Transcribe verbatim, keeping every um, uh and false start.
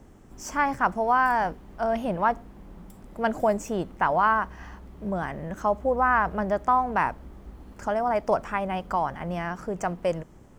ใช่ค่ะเพราะว่าเออเห็นว่ามันควรฉีดแต่ว่าเหมือนเขาพูดว่ามันจะต้องแบบเขาเรียกว่าอะไรตรวจภายในก่อนอันเนี้ยคือจำเป็น